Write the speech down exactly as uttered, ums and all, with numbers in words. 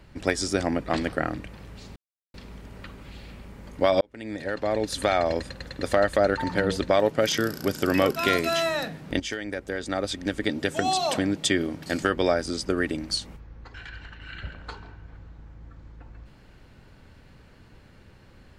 and places the helmet on the ground. While opening the air bottle's valve, the firefighter compares the bottle pressure with the remote gauge, ensuring that there is not a significant difference between the two, and verbalizes the readings.